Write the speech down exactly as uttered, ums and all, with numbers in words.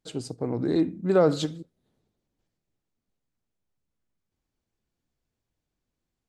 saçma sapan oluyor. E, birazcık